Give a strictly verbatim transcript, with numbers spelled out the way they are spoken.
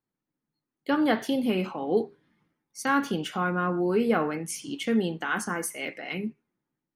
今日天氣好，沙田賽馬會游泳池出面打晒蛇餅